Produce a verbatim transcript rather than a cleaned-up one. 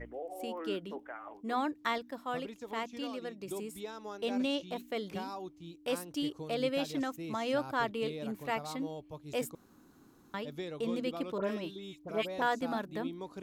C K D, non alcoholic fatty liver disease, N A F L D, S T elevation of myocardial infarction, S എന്നിവയ്ക്ക് പുറമെ രക്താതിമർദ്ദം,